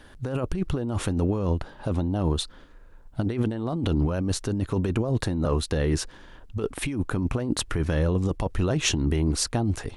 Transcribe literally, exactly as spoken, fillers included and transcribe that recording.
There are people enough in the world, heaven knows, and even in London, where Mister Nickleby dwelt in those days, but few complaints prevail of the population being scanty.